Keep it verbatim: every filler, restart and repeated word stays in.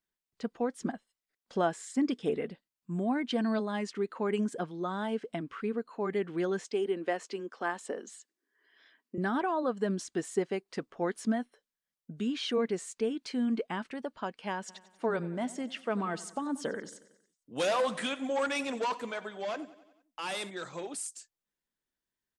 to Portsmouth, plus syndicated, more generalized recordings of live and pre-recorded real estate investing classes. Not all of them specific to Portsmouth. Be sure to stay tuned after the podcast for a message from our sponsors. Well, good morning and welcome, everyone. I am your host,